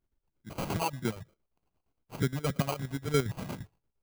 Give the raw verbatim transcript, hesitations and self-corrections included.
Está ligado? Segunda palavra de Deus.